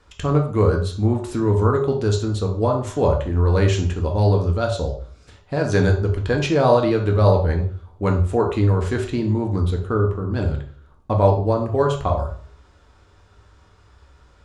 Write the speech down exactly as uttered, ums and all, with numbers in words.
ton of goods moved through a vertical distance of one foot in relation to the hull of the vessel has in it the potentiality of developing, when fourteen or fifteen movements occur per minute, about one horsepower.